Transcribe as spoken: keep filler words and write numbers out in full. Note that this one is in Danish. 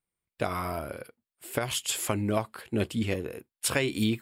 der først får nok, når de her tre